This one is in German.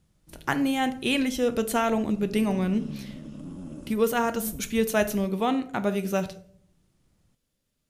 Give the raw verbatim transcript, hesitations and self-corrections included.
Annähernd ähnliche Bezahlung und Bedingungen. Die U S A hat das Spiel zwei zu null gewonnen, aber wie gesagt,